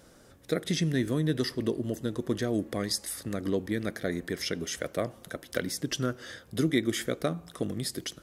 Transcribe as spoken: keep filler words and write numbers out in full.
W trakcie zimnej wojny doszło do umownego podziału państw na globie na kraje pierwszego świata, kapitalistyczne, drugiego świata, komunistyczne.